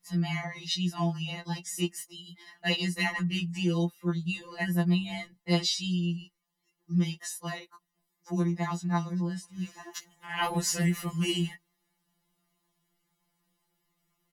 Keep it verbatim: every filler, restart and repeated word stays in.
to marry. She's only at like sixty. Like, is that a big deal for you as a man that she makes like forty thousand dollars less than you? I would say for me,